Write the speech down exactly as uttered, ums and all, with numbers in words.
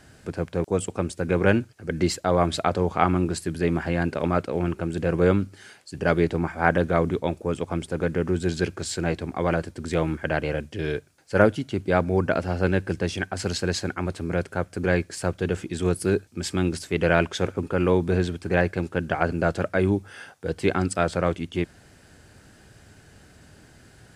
بتبتر قوسو كم استقبرن بديس أوام ساعته خامن قستب زي محيان تقمات أون كم زدربيهم زدرابيتو محفادة قاودي أون قوسو كم استقددو زرزر كسنايتهم أولات تقزيهم حدار يرد سراوتي إثيوبيا بود أساساً كلتاشين عصر سلسن عام تمرد كاب تجراي كسب تدفع إزوات مسمنجست فيدرال كسرهم كلو بحزب تجراي كم كدعات داتر أيو بتري أنصار سراوتي إثيوبيا